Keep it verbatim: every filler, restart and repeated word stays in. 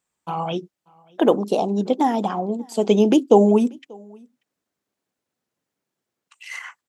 Rồi, có đụng chạm gì đến ai đâu, sao tự nhiên biết tui?